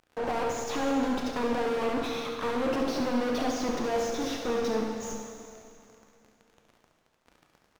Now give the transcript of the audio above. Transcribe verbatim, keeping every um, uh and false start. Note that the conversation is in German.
Ortsteil liegt an der Main, einige Kilometer südwestlich von Dienz.